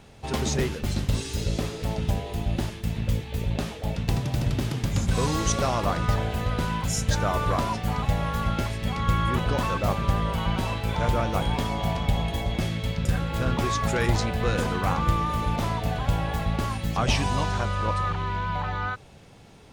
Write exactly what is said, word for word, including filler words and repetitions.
to the sailors. Oh, starlight, star bright, you've got a love that I like. Turn this crazy bird around. I should not have got on.